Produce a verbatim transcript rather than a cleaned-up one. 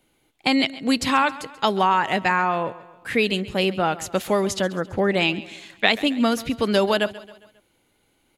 And we talked a lot about creating playbooks before we started recording. I think most people know what a